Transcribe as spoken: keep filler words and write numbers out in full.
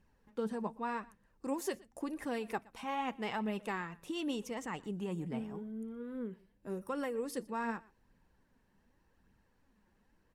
ตัวเธอบอกว่ารู้สึกคุ้นเคยกับแพทย์ในอเมริกาที่มีเชื้อสายอินเดียอยู่แล้วเออก็เลยรู้สึกว่า